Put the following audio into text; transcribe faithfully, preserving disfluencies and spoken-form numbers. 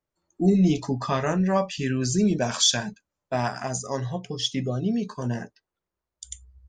او نیکوکاران را پیروزی میبخشد و از آنها پشتیبانی میکند.